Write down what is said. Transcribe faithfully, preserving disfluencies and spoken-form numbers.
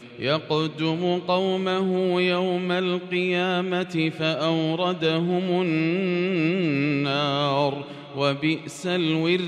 يقدم قومه يوم القيامة فأوردهم النار وبئس الورد